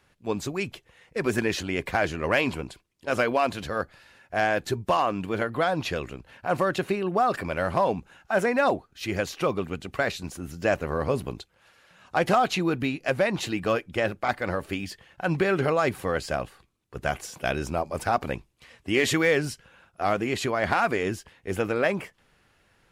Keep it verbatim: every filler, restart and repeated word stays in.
once a week. It was initially a casual arrangement, as I wanted her uh, to bond with her grandchildren and for her to feel welcome in her home, as I know she has struggled with depression since the death of her husband. I thought she would be eventually go- get back on her feet and build her life for herself. But that's, that is not what's happening. The issue is, or the issue I have is, is that the length